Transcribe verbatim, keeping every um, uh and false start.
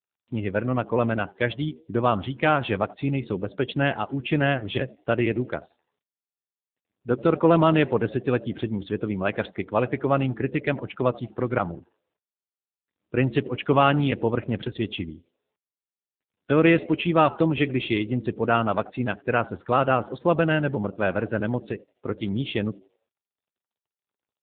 knihy Vernona Colemana. Každý, kdo vám říká, že vakcíny jsou bezpečné a účinné, že tady je důkaz. Doktor Coleman je po desetiletí předním světovým lékařsky kvalifikovaným kritikem očkovacích programů. Princip očkování je povrchně přesvědčivý. Teorie spočívá v tom, že když je jedinci podána vakcína, která se skládá z oslabené nebo mrtvé verze nemoci, proti níž je nutné